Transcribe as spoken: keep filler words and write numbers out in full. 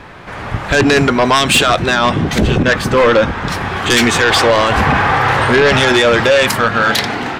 Heading into my mom's shop now, which is next door to Jamie's hair salon. We were in here the other day for her